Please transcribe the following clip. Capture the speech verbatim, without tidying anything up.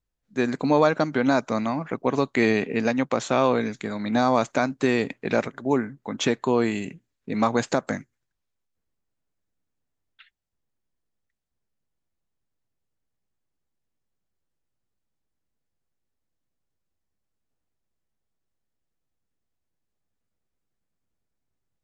del cómo va el campeonato, ¿no? Recuerdo que el año pasado el que dominaba bastante era Red Bull, con Checo y, y Max Verstappen.